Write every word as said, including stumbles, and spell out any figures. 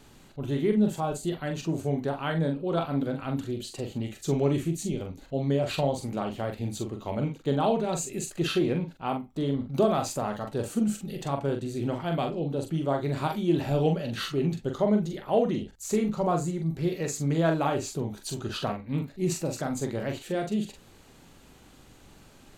und gegebenenfalls die Einstufung der einen oder anderen Antriebstechnik zu modifizieren, um mehr Chancengleichheit hinzubekommen. Genau das ist geschehen am dem Donnerstag, ab der fünften Etappe, die sich noch einmal um das Biwak in Ha'il herum entschwindet, bekommen die Audi zehn Komma sieben P S mehr Leistung zugestanden. Ist das Ganze gerechtfertigt?